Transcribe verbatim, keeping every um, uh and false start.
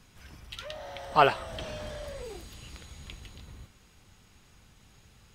¡Hala!